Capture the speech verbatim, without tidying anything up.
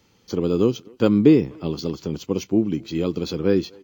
treballadors, també els dels transports públics i altres serveis,